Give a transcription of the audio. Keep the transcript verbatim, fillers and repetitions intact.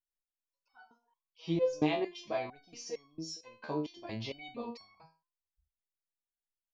He is managed by Ricky Simms and coached by Jimmy Bota.